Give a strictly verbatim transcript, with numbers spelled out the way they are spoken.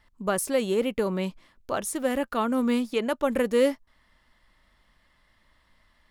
பஸ்ல ஏறிட்டோமே, பர்ஸ் வேற காணோமே, என்ன பண்றது?